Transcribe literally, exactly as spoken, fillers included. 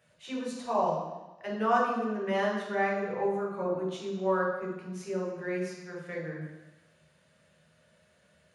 She was tall, and not even the man's ragged overcoat which she wore could conceal the grace of her figure.